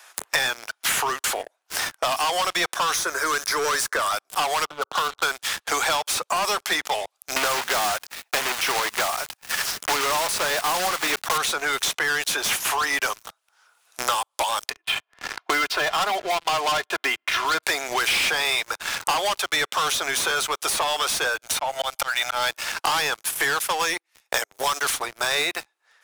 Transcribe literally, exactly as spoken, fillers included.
and fruitful. Uh, I want to be a person who enjoys God. I want to be a person who helps other people know God and enjoy God. We would all say, I want to be a person who experiences freedom, not bondage. We would say, I don't want my life to be dripping with shame. I want to be a person who says what the psalmist said in Psalm one thirty-nine, I am fearfully and wonderfully made.